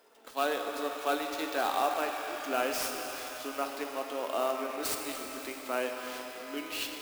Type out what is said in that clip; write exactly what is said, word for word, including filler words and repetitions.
unsere Qualität der Arbeit gut leisten, so nach dem Motto, äh, wir müssen nicht unbedingt, weil München